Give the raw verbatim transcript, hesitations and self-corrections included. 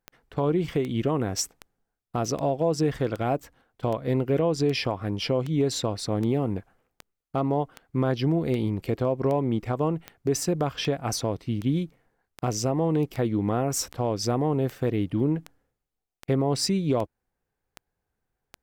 تاریخ ایران است، از آغاز خلقت تا انقراض شاهنشاهی ساسانیان. اما مجموع این کتاب را میتوان به سه بخش اساطیری از زمان کیومرث تا زمان فریدون، حماسی یا